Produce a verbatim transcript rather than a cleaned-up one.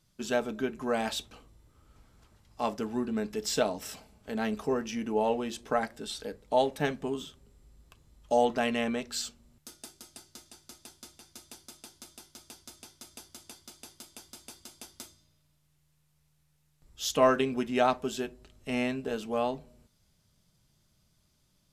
is have a good grasp of the rudiment itself. And I encourage you to always practice at all tempos, all dynamics. Starting with the opposite hand as well.